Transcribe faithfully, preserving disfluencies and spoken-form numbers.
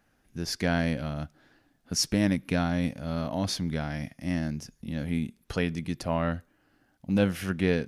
this guy, uh, Hispanic guy, uh, awesome guy, and you know he played the guitar. I'll never forget